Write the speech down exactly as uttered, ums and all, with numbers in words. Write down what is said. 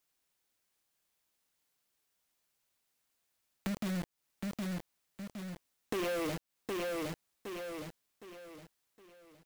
Sí, obvio, sí, obvio, sí, obvio, sí, obvio, sí, obvio.